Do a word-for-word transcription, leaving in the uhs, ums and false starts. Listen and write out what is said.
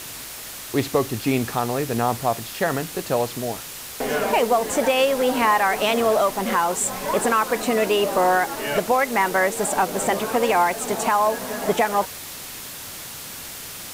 We spoke to Gene Connolly, the nonprofit's chairman, to tell us more. Okay, well, today we had our annual open house. It's an opportunity for the board members of the Center for the Arts to tell the general